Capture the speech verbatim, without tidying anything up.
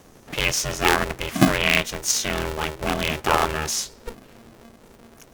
pieces that are going to be free agents soon, like Willy Adames.